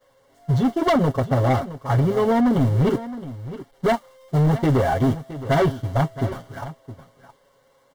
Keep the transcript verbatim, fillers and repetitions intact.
じゅうきゅうばんの傘はありのままに見るは表であり、対比バックだ。